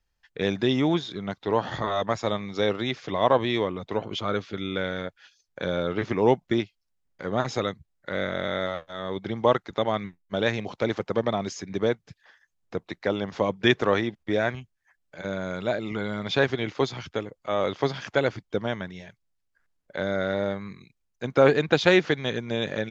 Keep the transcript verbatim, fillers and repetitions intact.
الدي يوز انك تروح آه، مثلا زي الريف العربي، ولا تروح مش عارف ال- آه، الريف الاوروبي آه، مثلا. آه، آه، ودريم بارك طبعا ملاهي مختلفه تماما عن السندباد. انت بتتكلم في ابديت رهيب يعني. آه لا ال- انا شايف ان الفسح اختلف، آه الفسح اختلفت تماما يعني. آه انت انت شايف ان ان